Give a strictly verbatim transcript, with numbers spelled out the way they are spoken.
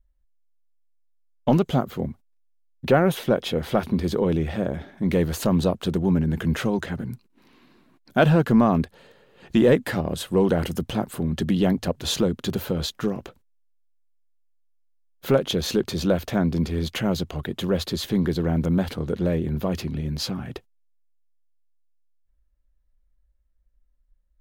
On the platform, Gareth Fletcher flattened his oily hair and gave a thumbs-up to the woman in the control cabin. At her command, the eight cars rolled out of the platform to be yanked up the slope to the first drop. Fletcher slipped his left hand into his trouser pocket to rest his fingers around the metal that lay invitingly inside.